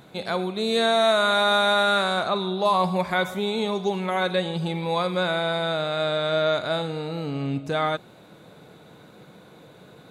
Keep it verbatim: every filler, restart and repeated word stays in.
أولياء الله حفيظ عليهم وما أنت